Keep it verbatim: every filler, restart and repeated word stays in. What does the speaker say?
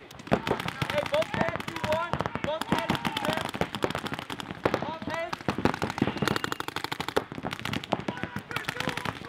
Hey, both hands do one. Both hands do them. Both hands.